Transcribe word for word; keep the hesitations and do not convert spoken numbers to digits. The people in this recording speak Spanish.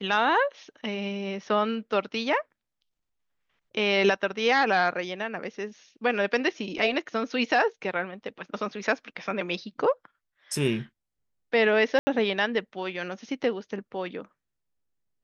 Enchiladas eh, son tortilla. Eh, la tortilla la rellenan a veces, bueno, depende si hay unas que son suizas, que realmente pues no son suizas porque son de México, Sí. pero esas las rellenan de pollo. No sé si te gusta el pollo.